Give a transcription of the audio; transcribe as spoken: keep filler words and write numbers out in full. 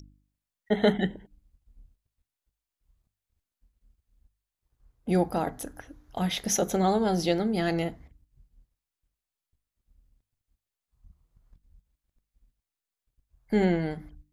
Yok artık. Aşkı satın alamaz canım yani. Hmm.